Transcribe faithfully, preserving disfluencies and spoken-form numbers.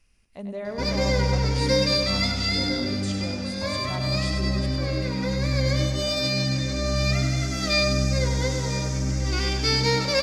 And there was